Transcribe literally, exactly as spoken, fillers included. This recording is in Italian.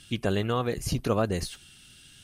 Uscita alle nove, si trova adesso.